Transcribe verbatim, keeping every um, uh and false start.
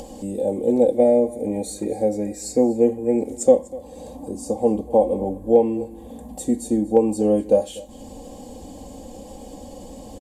the um, inlet valve, and you'll see it has a silver ring at the top. It's a Honda part number one two two one zero dash